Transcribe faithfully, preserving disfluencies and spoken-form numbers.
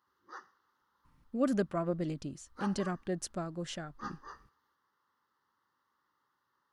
What are the probabilities? Interrupted Spargo sharply.